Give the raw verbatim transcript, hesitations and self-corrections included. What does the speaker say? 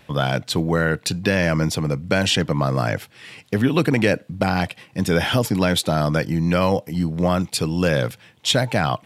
that to where today I'm in some of the best shape of my life. If you're looking to get back into the healthy lifestyle that you know you want to live, check out